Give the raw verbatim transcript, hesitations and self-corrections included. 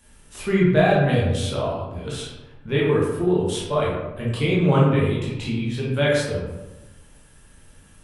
Three bad men saw this. They were full of spite, and came one day to tease and vex them.